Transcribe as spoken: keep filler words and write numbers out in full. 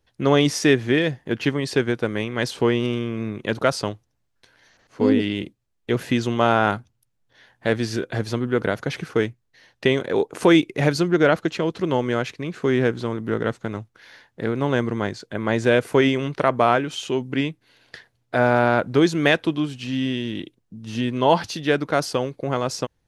Não é I C V, eu tive um I C V também, mas foi em educação. Hum, Foi. Eu fiz uma revis- revisão bibliográfica, acho que foi. Tem, eu- foi revisão bibliográfica, tinha outro nome, eu acho que nem foi revisão bibliográfica, não. Eu não lembro mais. É, mas é, foi um trabalho sobre ah, dois métodos de, de norte de educação com relação